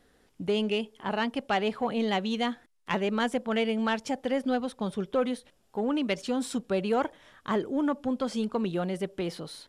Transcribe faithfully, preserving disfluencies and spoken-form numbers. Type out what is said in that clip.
Dengue, arranque parejo en la vida, además de poner en marcha tres nuevos consultorios con una inversión superior al uno punto cinco millones de pesos.